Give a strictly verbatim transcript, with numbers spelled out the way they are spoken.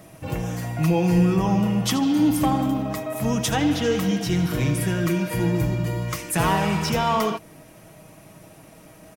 朦胧中仿佛穿着一件黑色礼服，在脚